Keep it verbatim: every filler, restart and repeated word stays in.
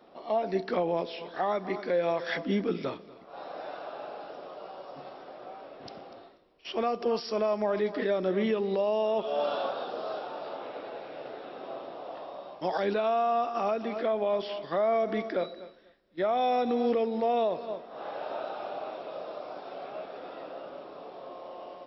आलिका व सहाबिका या हबीब अल्लाह। सलातो वस्सलामु अलैका या नबी अल्लाह व अला आलिका व सहाबिका या नूर अल्लाह।